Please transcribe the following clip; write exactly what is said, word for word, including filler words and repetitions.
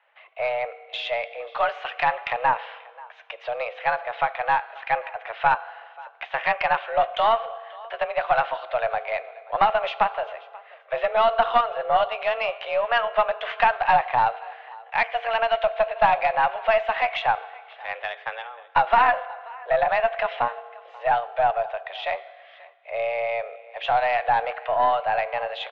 שעם כל שחקן כנף קיצוני, שחקן התקפה כנף, שחקן התקפה, שחקן כנף לא טוב, אתה תמיד יכול להפוך אותו למגן. הוא אמר את המשפט הזה, וזה מאוד נכון, זה מאוד הגיוני, כי הוא אומר, הוא כבר מתופקד על הקו, רק צריך ללמד אותו קצת את ההגנה, והוא כבר ישחק שם. אבל ללמד התקפה זה הרבה הרבה יותר קשה. אפשר להעמיק פה עוד על העניין הזה